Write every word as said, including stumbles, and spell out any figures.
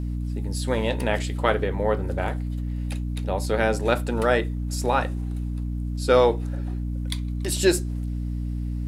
So you can swing it, and actually quite a bit more than the back. It also has left and right slide. So it's just